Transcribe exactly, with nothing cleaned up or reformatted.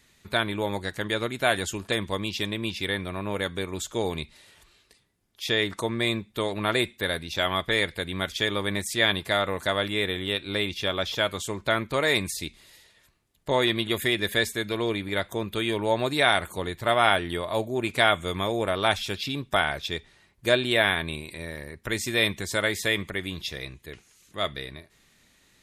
L'uomo che ha cambiato l'Italia, sul Tempo amici e nemici rendono onore a Berlusconi. C'è il commento, una lettera diciamo aperta di Marcello Veneziani: caro Cavaliere, lei ci ha lasciato soltanto Renzi. Poi Emilio Fede, Feste e Dolori, vi racconto io l'uomo di Arcole. Travaglio, auguri Cav, ma ora lasciaci in pace. Galliani, eh, Presidente, sarai sempre vincente. Va bene.